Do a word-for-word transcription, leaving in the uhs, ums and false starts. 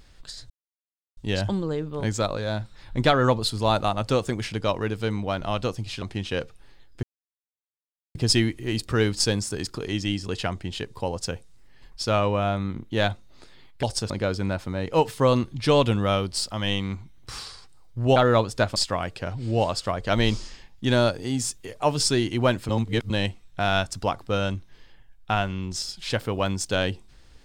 Yeah, it's unbelievable. Exactly, yeah. And Gary Roberts was like that, and I don't think we should have got rid of him when, oh, I don't think he should championship. Because he he's proved since that he's, he's easily championship quality. So, um, yeah, Bottas goes in there for me. Up front, Jordan Rhodes, I mean, pff, what Gary Roberts, definitely a striker. What a striker. I mean, you know, he's obviously, he went from uh, to Blackburn and Sheffield Wednesday.